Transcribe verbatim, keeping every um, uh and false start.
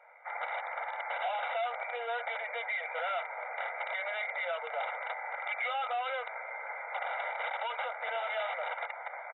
Sağ uçuyorlar, dönüşte değildir ha. Gemine gidiyor bu da. Uçağa bağlı. Boşluk silahı yandı.